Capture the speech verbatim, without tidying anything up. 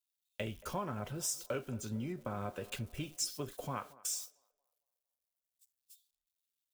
A con artist opens a new bar that competes with Quark's.